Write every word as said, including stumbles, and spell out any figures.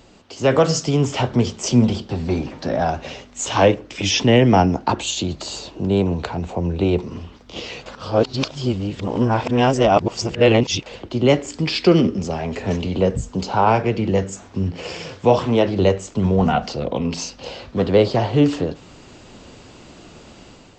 Dieser Gottesdienst hat mich ziemlich bewegt. Er zeigt, wie schnell man Abschied nehmen kann vom Leben. Die letzten Stunden sein können, die letzten Tage, die letzten Wochen, ja die letzten Monate. Und mit welcher Hilfe